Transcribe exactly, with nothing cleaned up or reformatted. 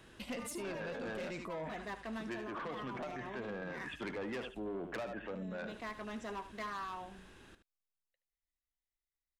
Έτσι είναι το καιρικό. Δυστυχώς μετά τις πυρκαγιές που κράτησαν... Mereka akan melancar lockdown.